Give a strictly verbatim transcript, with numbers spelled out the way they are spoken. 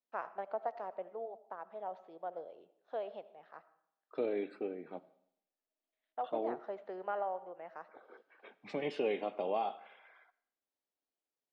ค่ะมันก็จะกลายเป็นรูปตามให้เราซื้อมาเลยเคยเห็นไหมคะเคยเคยครับแล้วคุณเขาอยากเคยซื้อมาลองดูไหมคะไม่เคยครับแต่ว่า